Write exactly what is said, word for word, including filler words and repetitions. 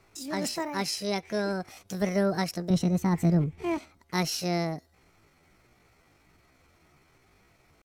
Až, až jako tvrdou, až tobě šedesát sedm. Až...